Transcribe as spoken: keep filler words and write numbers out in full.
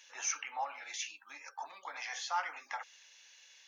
tessuti molli residui è comunque necessario l'intervento